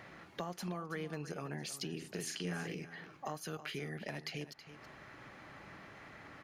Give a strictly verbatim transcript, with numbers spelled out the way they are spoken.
Baltimore Ravens owner Steve Bisciotti also appeared in a tape.